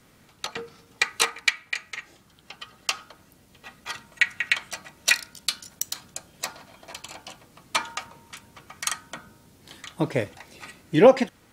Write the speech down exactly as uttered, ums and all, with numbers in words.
오케이. 이렇게